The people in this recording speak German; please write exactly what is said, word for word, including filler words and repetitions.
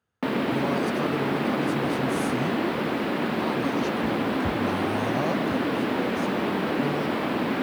Ja, ist gerade im Moment alles 'n bisschen viel, aber ich komme klar, kann ich dir sagen. Äh